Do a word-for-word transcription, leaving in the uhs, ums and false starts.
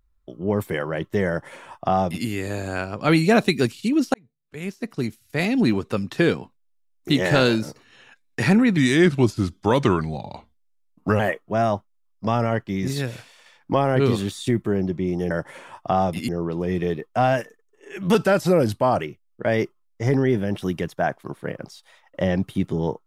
warfare right there. Um, yeah. I mean, you got to think like he was like basically family with them too, because yeah. Henry the Eighth was his brother-in-law. Right. Well, monarchies, yeah. monarchies Ugh. are super into being inter, um, interrelated. Uh, but that's not his body, right? Henry eventually gets back from France, and people